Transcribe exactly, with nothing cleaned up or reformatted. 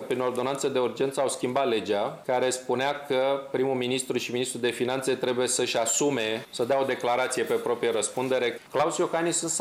Prin ordonanță de urgență au schimbat legea care spunea că primul ministru și ministrul de finanțe trebuie să-și asume, să dea o declarație pe proprie răspundere. Claus Iohannis